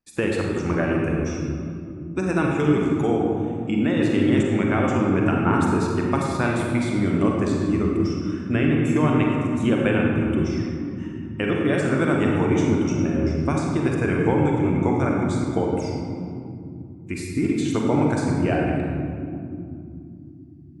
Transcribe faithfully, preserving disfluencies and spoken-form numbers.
Στέκεις από τους μεγαλύτερους σου. Δεν θα ήταν πιο λογικό οι νέες γενιές που μεγάλωσαν με μετανάστες και πάσης άλλης φύσης μειονότητες γύρω τους να είναι πιο ανεκτικοί απέναντί τους? Εδώ χρειάζεται βέβαια να διαχωρίσουμε τους νέους βάσει και δευτερευόντων κοινωνικών χαρακτηριστικών τους. Τη στήριξη στο κόμμα Κασιδιάρη.